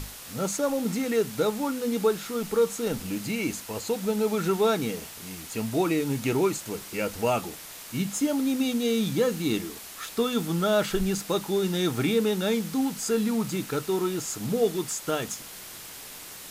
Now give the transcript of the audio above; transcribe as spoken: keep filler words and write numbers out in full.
На самом деле, довольно небольшой процент людей способны на выживание, и тем более на геройство и отвагу. И тем не менее я верю, что и в наше неспокойное время найдутся люди, которые смогут стать